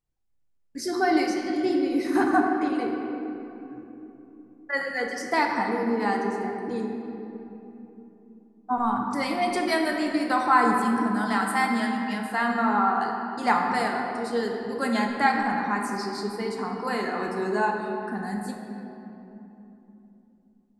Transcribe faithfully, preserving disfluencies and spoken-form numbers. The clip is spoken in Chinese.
不是汇率，是利率，利率。对对对，就是贷款利率啊，这些利率。哦，对，因为这边的利率的话，已经可能两三年里面翻了一两倍了。就是如果你要贷款的话，其实是非常贵的。我觉得可能今